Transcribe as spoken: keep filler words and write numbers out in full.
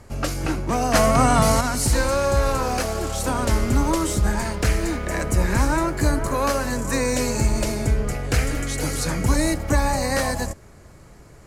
Все, что нам нужно, это алкоголь и дым, чтоб забыть про это.